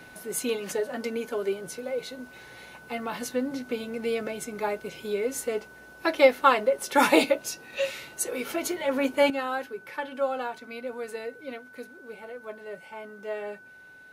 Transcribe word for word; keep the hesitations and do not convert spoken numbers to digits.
the ceiling, so it's underneath all the insulation. And my husband, being the amazing guy that he is, said, okay, fine, let's try it. So we fitted everything out, we cut it all out. I mean, it was a, you know, because we had one of those hand uh,